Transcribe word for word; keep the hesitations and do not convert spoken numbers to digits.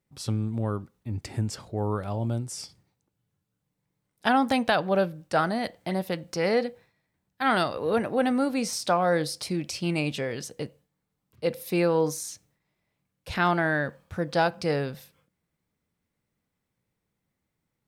some more intense horror elements. I don't think that would have done it. And if it did, I don't know. When when a movie stars two teenagers, it it feels counterproductive